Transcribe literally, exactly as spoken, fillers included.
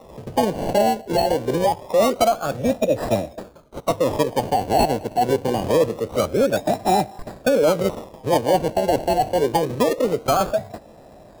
Tensão e alegria contra a depressão. A pessoa que está jovem, que está muito nervoso com sua vida, é, é. Se lembre, nervoso também tem uma solidão dentro de casa,